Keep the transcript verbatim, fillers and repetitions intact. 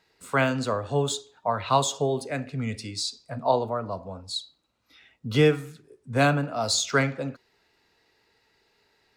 friends, our hosts, our households and communities, and all of our loved ones. Give them and us strength and